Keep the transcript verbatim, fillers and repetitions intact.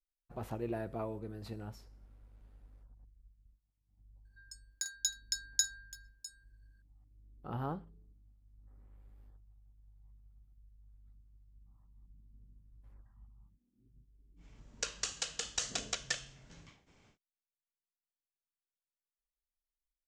pasarela de pago que mencionás? Ajá.